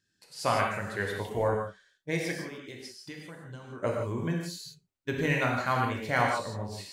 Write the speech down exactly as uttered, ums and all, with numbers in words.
Sonic Frontiers before. Basically, it's different number of movements depending on how many counts are